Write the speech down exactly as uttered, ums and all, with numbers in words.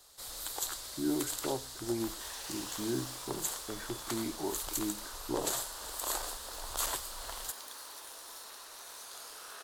Pure soft wheat is used for specialty or egg flour.